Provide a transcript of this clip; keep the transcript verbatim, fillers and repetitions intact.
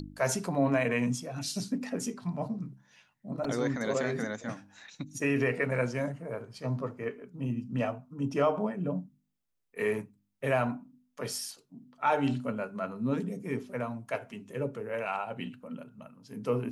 casi como una herencia, casi como un, un Algo de asunto generación en de, generación. sí, de generación en generación, porque mi, mi, ab- mi tío abuelo eh, era pues hábil con las manos. No diría que fuera un carpintero, pero era hábil con las manos. Entonces,